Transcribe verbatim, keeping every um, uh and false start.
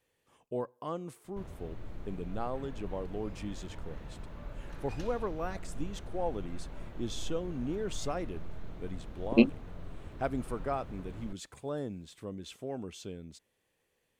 or unfruitful in the knowledge of our Lord Jesus Christ. For whoever lacks these qualities is so nearsighted that he's blind, having forgotten that he was cleansed from his former sins.